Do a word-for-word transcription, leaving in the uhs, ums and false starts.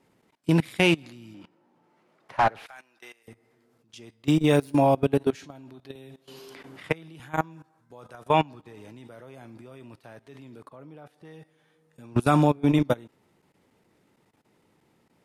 این خیلی ترفند جدی از مقابل دشمن بوده، خیلی هم با دوام بوده، یعنی برای انبیای متعدد این به کار می رفته. امروز هم ما ببینیم برای